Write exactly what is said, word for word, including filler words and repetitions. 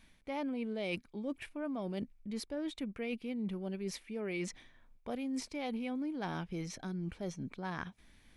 Stanley Lake looked for a moment, disposed to break into one of his furies, but instead he only laughed his unpleasant laugh.